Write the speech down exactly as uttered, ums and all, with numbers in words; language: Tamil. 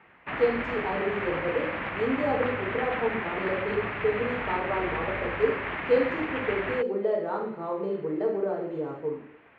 கெம்ப்டி அருவி என்பது இந்தியாவில் உத்தராகண்ட் மாநிலத்தின் தெஹ்ரி கார்வால் மாவட்டத்தில் கெம்ப்டிக்கு தெற்கே உள்ள ராம் காவ்னில் உள்ள ஒரு அருவியாகும்.